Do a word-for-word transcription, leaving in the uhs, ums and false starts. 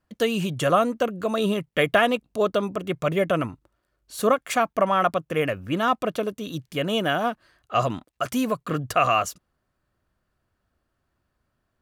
एतैः जलान्तर्गमैः टैटानिक् पोतं प्रति पर्यटनं सुरक्षाप्रमाणपत्रेण विना प्रचलति इत्यनेन अहम् अतीव क्रुद्धः अस्मि।